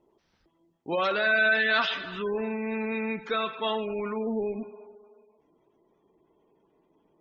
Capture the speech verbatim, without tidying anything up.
ولا يحزنك قولهم